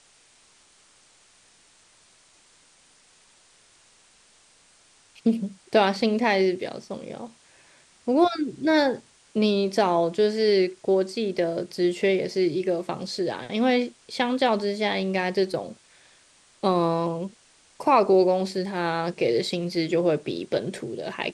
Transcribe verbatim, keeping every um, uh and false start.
对啊，心态是比较重要。不过，那你找就是国际的职缺也是一个方式啊，因为相较之下，应该这种嗯跨国公司它给的薪资就会比本土的还